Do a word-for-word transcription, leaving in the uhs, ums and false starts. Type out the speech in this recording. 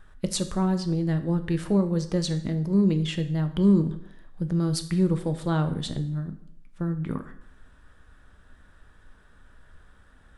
It surprised me that what before was desert and gloomy should now bloom with the most beautiful flowers and verdure.